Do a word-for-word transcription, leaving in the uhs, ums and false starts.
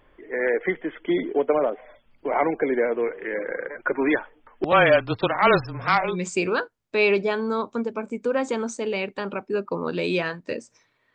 fiftieskii wadamadaas oo xanuunka la yiraahdo kadudiyaha. Vaya, doctor Alas, me sirva, pero ya no, ponte partituras ya no sé leer tan rápido como leía antes.